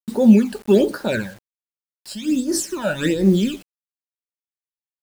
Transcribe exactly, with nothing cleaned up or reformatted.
ficou muito bom, cara. Que isso, mano. É nível